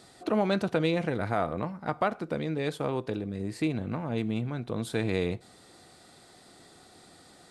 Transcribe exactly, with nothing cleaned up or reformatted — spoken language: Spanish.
Otros momentos también es relajado, ¿no? Aparte también de eso hago telemedicina, ¿no? Ahí mismo, entonces... eh,